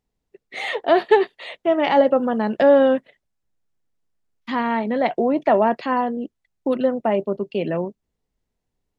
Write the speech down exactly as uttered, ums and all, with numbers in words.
เออใช่ไหมอะไรประมาณนั้นเออใช่นั่นแหละอุ้ยแต่ว่าถ้าพูดเรื่องไปโปรตุเกสแล้ว